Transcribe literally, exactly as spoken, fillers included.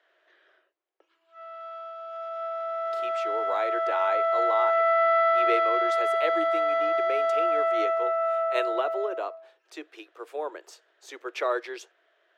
Keeps your ride or die alive. eBay Motors has everything you need to maintain your vehicle and level it up to peak performance. Superchargers,